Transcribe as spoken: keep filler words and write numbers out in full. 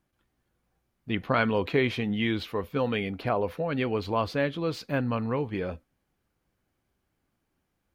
The prime location used for filming in California was Los Angeles and Monrovia.